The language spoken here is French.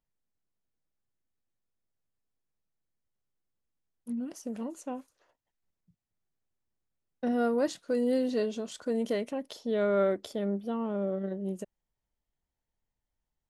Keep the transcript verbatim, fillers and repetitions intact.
Ouais, c'est bien ça. Heu, ouais, je connais, j'ai genre, je connais quelqu'un qui, heu, qui aime bien, heu, les